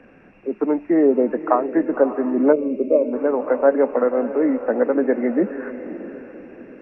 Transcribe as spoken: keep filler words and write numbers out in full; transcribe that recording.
ఇప్పటి నుంచి ఏదైతే కాంక్రీట్ కలిపి మిల్లర్ ఉంటుందో ఆ మిల్లర్ ఒక్కసారిగా పడడంతో ఈ సంఘటన జరిగింది.